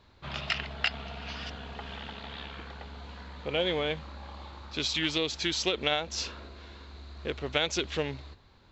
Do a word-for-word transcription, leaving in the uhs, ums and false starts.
But anyway, just use those two slip knots. It prevents it from